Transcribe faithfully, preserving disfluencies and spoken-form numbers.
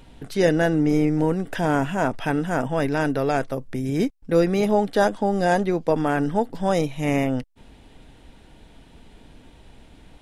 เจียนั้นมีมูลค่า ห้าพันห้าร้อย ล้านดอลลาร์ต่อปีโดยมีโรงจักรโรงงานอยู่ประมาณหกร้อยแห่ง